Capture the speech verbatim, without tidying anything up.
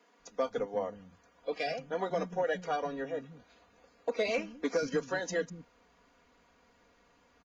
It's a bucket of water. Okay. Then we're going to pour that cloud on your head. Okay. Because your friends here...